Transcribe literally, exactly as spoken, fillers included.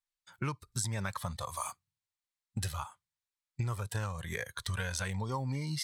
lub zmiana kwantowa. dwa. Nowe teorie, które zajmują miejsce